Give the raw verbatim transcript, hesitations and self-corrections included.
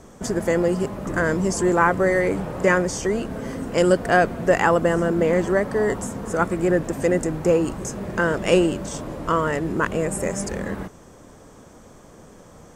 To the Family um, History Library down the street and look up the Alabama marriage records so I could get a definitive date, um, age on my ancestor.